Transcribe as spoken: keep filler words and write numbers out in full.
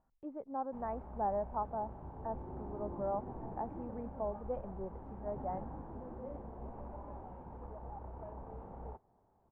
Is it not a nice letter, Papa? Asked the little girl, as he refolded it and gave it to her again.